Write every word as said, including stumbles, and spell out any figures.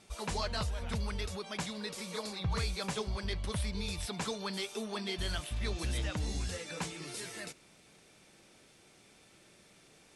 What up? Doing it with my unit, the only way I'm doing it. Pussy needs some gooing it, oohing it, and I'm spewing it. That bootlegger music.